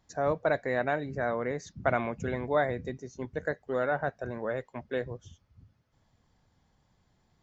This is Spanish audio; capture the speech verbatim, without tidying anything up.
Usado para crear analizadores para muchos lenguajes, desde simples calculadoras hasta lenguajes complejos.